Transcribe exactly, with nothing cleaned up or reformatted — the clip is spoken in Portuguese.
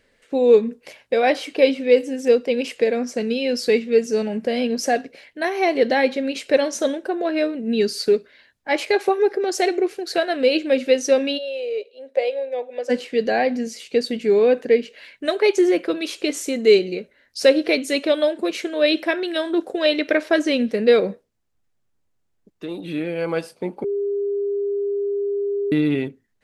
Tipo, eu acho que às vezes eu tenho esperança nisso, às vezes eu não tenho, sabe? Na realidade, a minha esperança nunca morreu nisso. Acho que é a forma que o meu cérebro funciona mesmo, às vezes eu me empenho em algumas atividades, esqueço de outras. Não quer dizer que eu me esqueci dele, só que quer dizer que eu não continuei caminhando com ele pra fazer, entendeu? Entendi, é, mas tem coisa.